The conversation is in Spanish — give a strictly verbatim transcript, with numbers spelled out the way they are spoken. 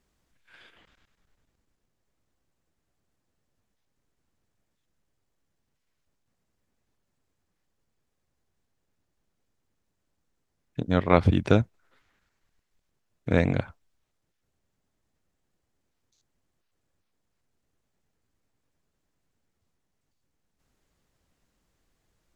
Señor Rafita, venga.